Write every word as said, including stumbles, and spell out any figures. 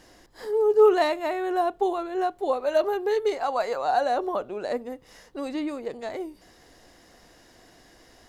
ดูแลไงเวลาปวดเวลาปวดเวลามันไม่มีอวัยวะแล้วหมอดูแลไงหนูจะอยู่ยังไง